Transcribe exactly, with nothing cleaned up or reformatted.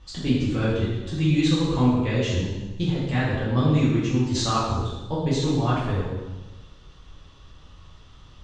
to be devoted to the use of a congregation he had gathered among the original disciples of Mister Whitefield.